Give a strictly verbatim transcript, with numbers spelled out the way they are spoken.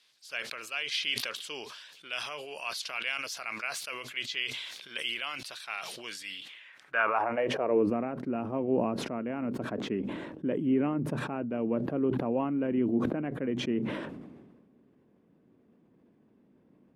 ځای شي ترڅو له هغو استرالیانو سره مرسته وکړي چې له ایران څخه وځي. د بهرنی چارو وزارت له هغو استرالیانو څخه چې له ایران څخه د وتلو توان لري غوښتنه کړې چې